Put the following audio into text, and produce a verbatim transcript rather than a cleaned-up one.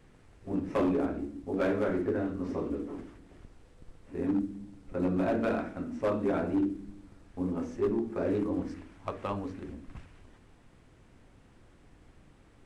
ونصلي عليه وبعد بعد كده نصلي له. فهمت؟ فلما قال بقى هنصلي عليه ونغسله فقال يبقى مسلم، حطها مسلم.